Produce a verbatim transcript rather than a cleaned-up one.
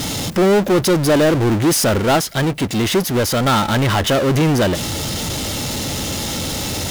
पळोवंक वचत जाल्यार भुरगीं सर्रास आनी कितलींशींच व्यसनां आनी हाच्या अधीन जाल्यात.